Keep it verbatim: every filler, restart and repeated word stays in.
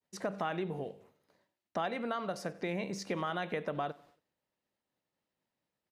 इसका तालिब हो, तालिब नाम रख सकते हैं। इसके माना के एतबार